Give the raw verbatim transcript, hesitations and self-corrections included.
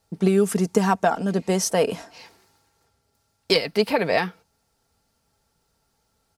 blive, fordi det har børnene det bedste af? Ja, det kan det være.